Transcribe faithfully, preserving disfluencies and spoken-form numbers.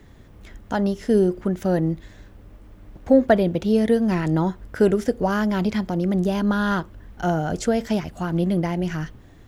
ตอนนี้คือคุณเฟิร์นพุ่งประเด็นไปที่เรื่องงานเนาะคือรู้สึกว่างานที่ทำตอนนี้มันแย่มากเอ่อช่วยขยายความนิดนึงได้ไหมคะ